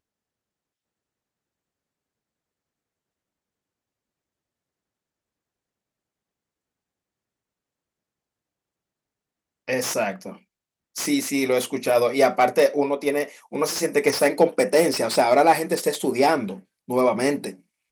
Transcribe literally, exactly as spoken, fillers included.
Exacto. Sí, sí, lo he escuchado. Y aparte uno tiene uno se siente que está en competencia, o sea, ahora la gente está estudiando nuevamente.